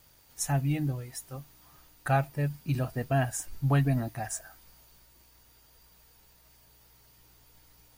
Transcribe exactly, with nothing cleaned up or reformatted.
Sabiendo esto, Carter y los demás vuelven a casa.